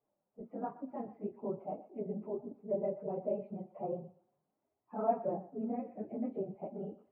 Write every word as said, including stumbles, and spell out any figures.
The somatosensory cortex is important for the localization of pain. However, we know from imaging techniques